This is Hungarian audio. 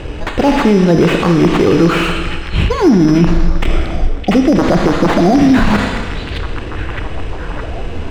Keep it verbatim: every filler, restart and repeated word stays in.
Precíz vagy és ambiciózus. Hmm. Ez itt érdekes, köszönöm.